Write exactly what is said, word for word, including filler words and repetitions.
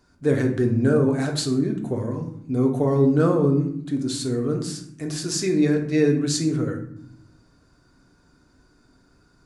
There had been no absolute quarrel, no quarrel known to the servants, and Cecilia did receive her.